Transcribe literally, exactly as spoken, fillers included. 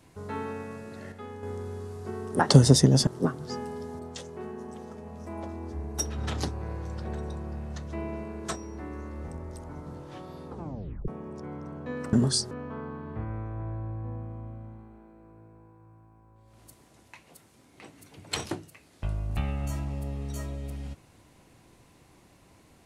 Vale. Entonces así lo hacemos. Vamos. Vamos.